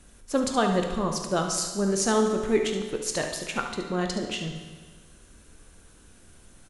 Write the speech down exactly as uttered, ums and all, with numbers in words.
Some time had passed thus, when the sound of approaching footsteps attracted my attention.